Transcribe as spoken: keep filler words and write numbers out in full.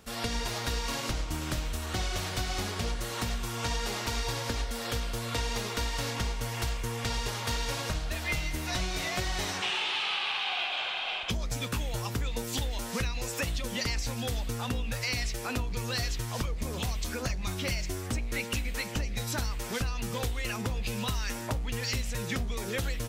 I'm on the edge, I know the ledge. I work real hard to collect my cash. Tick, tick, tick, tick, take the time. When I'm going, I'm going for mine. Open your ears and you will hear it.